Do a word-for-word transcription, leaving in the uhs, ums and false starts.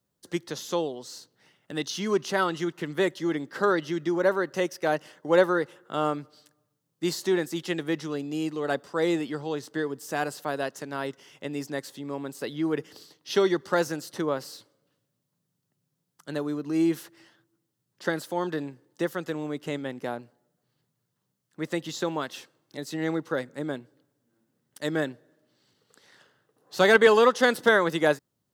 speak to souls, and that you would challenge, you would convict, you would encourage, you would do whatever it takes, God, whatever um, these students each individually need. Lord, I pray that your Holy Spirit would satisfy that tonight in these next few moments, that you would show your presence to us, and that we would leave transformed and different than when we came in, God. We thank you so much. And it's in your name we pray. Amen. Amen. So I got to be a little transparent with you guys.